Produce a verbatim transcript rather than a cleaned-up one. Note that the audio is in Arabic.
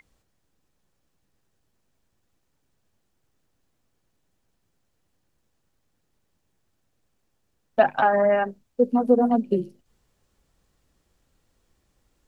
لا، آه، وجهة نظر انا كبير.